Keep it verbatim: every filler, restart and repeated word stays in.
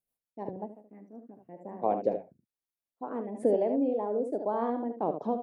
กราบนมัสการเจ้าค่ะพระอาจารย์ พรจ้ะ พออ่านหนังสือเล่มนี้แล้วรู้สึกว่ามันตอบข้อ